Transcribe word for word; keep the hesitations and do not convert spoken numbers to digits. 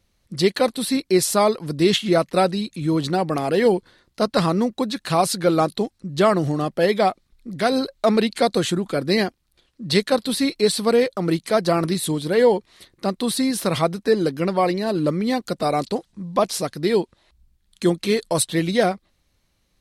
ਜੇਕਰ ਤੁਸੀਂ ਇਸ ਸਾਲ ਵਿਦੇਸ਼ ਯਾਤਰਾ ਦੀ ਯੋਜਨਾ ਬਣਾ ਰਹੇ ਹੋ ਤਾਂ ਤੁਹਾਨੂੰ ਕੁਝ ਖਾਸ ਗੱਲਾਂ ਤੋਂ ਜਾਣੂ ਹੋਣਾ ਪਏਗਾ। ਗੱਲ ਅਮਰੀਕਾ ਤੋਂ ਸ਼ੁਰੂ ਕਰਦੇ ਹਾਂ। ਜੇਕਰ ਤੁਸੀਂ ਇਸ ਵਰੇ ਅਮਰੀਕਾ ਜਾਣ ਦੀ ਸੋਚ ਰਹੇ ਹੋ ਤਾਂ ਤੁਸੀਂ ਸਰਹੱਦ 'ਤੇ ਲੱਗਣ ਵਾਲੀਆਂ ਲੰਮੀਆਂ ਕਤਾਰਾਂ ਤੋਂ ਬਚ ਸਕਦੇ ਹੋ, ਕਿਉਂਕਿ ਆਸਟ੍ਰੇਲੀਆ